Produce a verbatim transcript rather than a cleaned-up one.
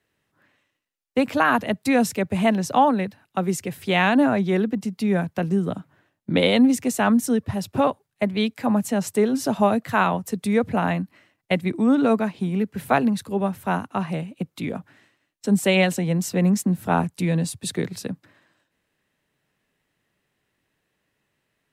Det er klart, at dyr skal behandles ordentligt, og vi skal fjerne og hjælpe de dyr, der lider. Men vi skal samtidig passe på, at vi ikke kommer til at stille så høje krav til dyreplejen, at vi udelukker hele befolkningsgrupper fra at have et dyr. Sådan sagde altså Jens Svenningsen fra Dyrenes Beskyttelse.